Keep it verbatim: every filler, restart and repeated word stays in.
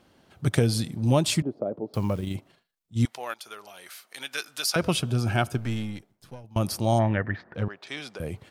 Because once you disciple somebody, you pour into their life. And it, discipleship doesn't have to be twelve months long every every Tuesday.